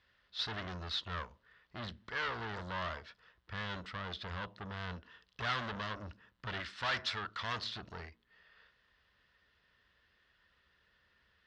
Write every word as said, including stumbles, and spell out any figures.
sitting in the snow. He's barely alive. Pan tries to help the man down the mountain, but he fights her constantly.